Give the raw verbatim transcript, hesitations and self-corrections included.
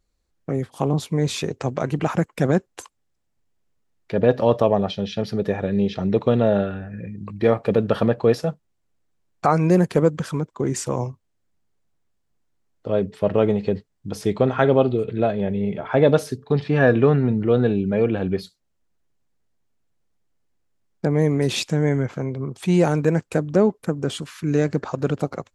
طيب خلاص ماشي. طب اجيب لحضرتك كبات؟ كبات، اه طبعا عشان الشمس ما تحرقنيش. عندكم هنا بيبيعوا كبات بخامات كويسة؟ عندنا كبات بخامات كويسة اه. طيب فرجني كده، بس يكون حاجة برضو، لا يعني حاجة بس تكون فيها لون من لون المايو اللي هلبسه. تمام ماشي، تمام يا فندم. في عندنا الكبدة والكبدة، شوف اللي يعجب حضرتك